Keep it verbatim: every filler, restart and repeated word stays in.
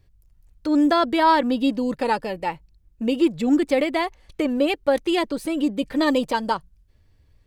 तुं'दा ब्यहार मिगी दूर करा करदा ऐ। मिगी जुंग चढ़े दा ऐ ते में परतियै तुसें गी दिक्खना नेईं चांह्दा!